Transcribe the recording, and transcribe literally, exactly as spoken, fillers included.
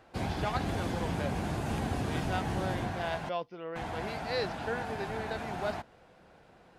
Shocked me a little bit. He's not wearing that belt to the ring, but he is currently the new A E W West